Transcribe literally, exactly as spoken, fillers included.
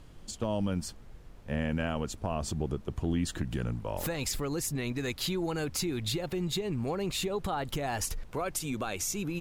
installments, and now it's possible that the police could get involved. Thanks for listening to the Q one oh two Jeff and Jen Morning Show podcast, brought to you by C B